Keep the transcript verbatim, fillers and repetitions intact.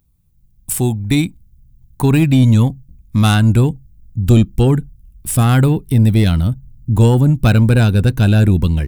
ഫുഗ്ഡി, കൊറിഡീഞ്ഞോ, മാൻഡോ, ദുൽപോഡ്, ഫാഡോ എന്നിവയാണ് ഗോവൻ പരമ്പരാഗത കലാരൂപങ്ങൾ.